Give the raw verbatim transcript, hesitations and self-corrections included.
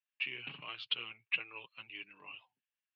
Gear, Firestone, General and Uniroyal.